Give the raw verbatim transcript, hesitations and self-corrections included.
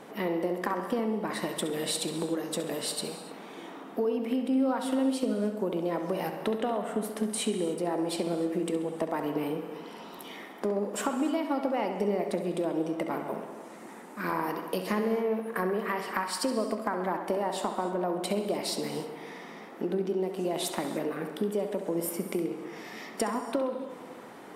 And then কালকে আমি বাসায় চলে আসছি, বগুড়ায় চলে আসছি। ওই ভিডিও আসলে আমি সেভাবে করিনি, আব্বু এতটা অসুস্থ ছিল যে আমি সেভাবে ভিডিও করতে পারি নাই। তো সব মিলে হয়তো বা একদিনের একটা ভিডিও আমি দিতে পারবো। আর এখানে আমি আসছি গতকাল রাতে, আর সকালবেলা উঠেই গ্যাস নেই, দুই দিন নাকি গ্যাস থাকবে না, কি যে একটা পরিস্থিতি। যা হোক, তো